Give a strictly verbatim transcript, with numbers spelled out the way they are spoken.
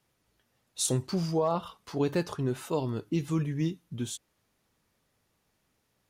Son pouvoir pourrait être une forme évoluée de celui